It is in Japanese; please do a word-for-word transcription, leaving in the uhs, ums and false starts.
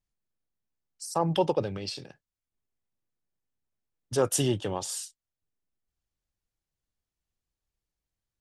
散歩とかでもいいしね。じゃあ次行きます。